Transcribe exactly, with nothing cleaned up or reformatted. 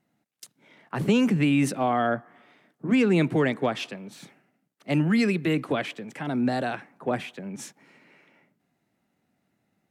I think these are really important questions and really big questions, kind of meta questions.